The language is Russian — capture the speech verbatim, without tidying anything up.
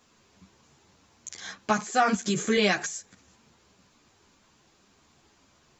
пацанский флекс